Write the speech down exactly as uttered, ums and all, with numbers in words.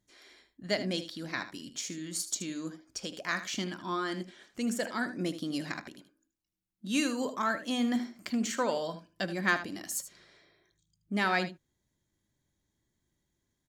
that make you happy. Choose to take action on things that aren't making you happy. You are in control of your happiness. Now, I